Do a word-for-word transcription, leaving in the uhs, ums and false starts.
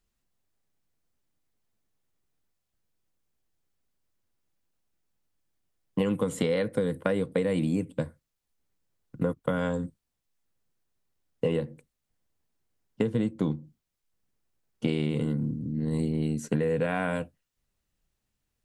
En un concierto, en el estadio, para ir a vivirla. No para... Ya, mira, ¿qué preferís tú? Que eh, celebrar